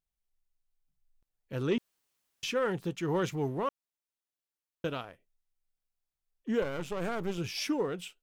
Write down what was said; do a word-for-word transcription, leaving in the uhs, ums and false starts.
At least assurance that your horse will run, said I. Yes, I have his assurance,